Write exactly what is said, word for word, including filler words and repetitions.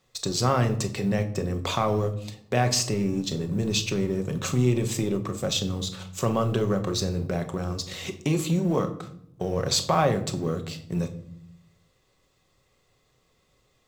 It's designed to connect and empower backstage and administrative and creative theater professionals from underrepresented backgrounds. If you work or aspire to work in the